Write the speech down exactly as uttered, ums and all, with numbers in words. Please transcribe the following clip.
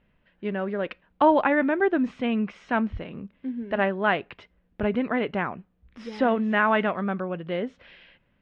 You know, you're like, oh, I remember them saying something mm-hmm. that I liked, but I didn't write it down. Yes. So now I don't remember what it is.